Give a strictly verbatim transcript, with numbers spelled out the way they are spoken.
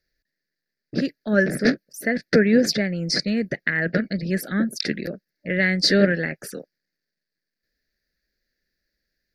He also self-produced and engineered the album in his own studio, Rancho Relaxo.